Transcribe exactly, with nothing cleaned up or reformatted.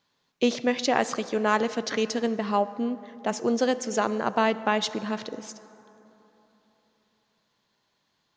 Ich möchte als regionale Vertreterin behaupten, dass unsere Zusammenarbeit beispielhaft ist.